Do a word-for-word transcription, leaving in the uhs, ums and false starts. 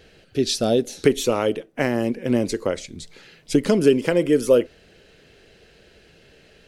pitch side, pitch side, and and answer questions. So he comes in, he kind of gives like